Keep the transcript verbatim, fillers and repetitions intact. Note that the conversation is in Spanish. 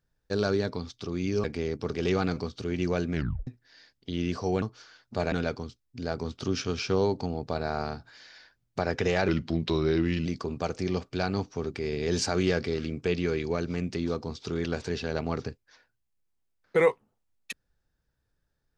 él la había construido, que, porque la iban a construir igualmente. Y dijo, bueno, para no la, cons- la construyo yo como para, para crear el punto débil y compartir los planos, porque él sabía que el Imperio igualmente iba a construir la Estrella de la Muerte. Pero